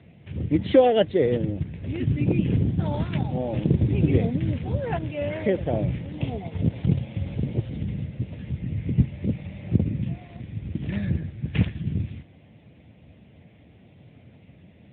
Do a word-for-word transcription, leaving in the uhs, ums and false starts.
이 치와 같지? 이게 되게 있어. 어. 되게 너무 서울한 게. 세상.